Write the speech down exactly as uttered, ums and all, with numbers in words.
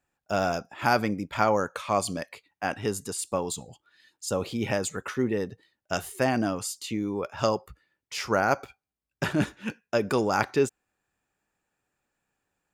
uh, having the power cosmic at his disposal. So he has recruited uh, Thanos to help trap a Galactus